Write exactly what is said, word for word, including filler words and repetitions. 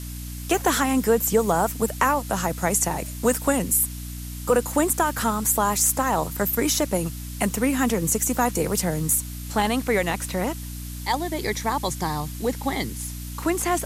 Get the high-end goods you'll love without the high price tag with Quince. Go to quince.com slash style for free shipping and three sixty-five day returns. Planning for your next trip? Elevate your travel style with Quince. Quince has